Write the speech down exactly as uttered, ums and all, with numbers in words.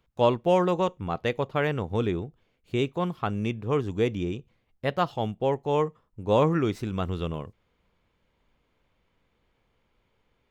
কল্পৰ লগত মাতে কথাৰে নহলেও সেইকণ সান্নিধ্যৰ যোগেদিয়েই এটা সম্পৰ্কৰ গঢ় লৈছিল মানুহজনৰ